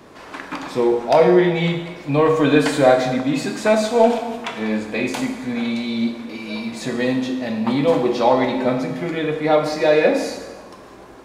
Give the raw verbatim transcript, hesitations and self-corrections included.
So all you really need in order for this to actually be successful is basically a syringe and needle, which already comes included if you have a C I S.